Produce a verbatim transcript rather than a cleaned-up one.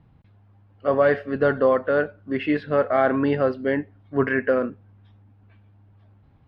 A wife with a daughter wishes her army husband would return.